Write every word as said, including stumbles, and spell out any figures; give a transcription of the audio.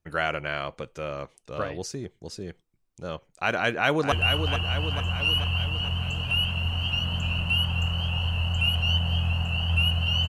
Grata now, but uh, uh right. we'll see. We'll see. No, I, I, I would like, I would like, I would like, I would like, I would like.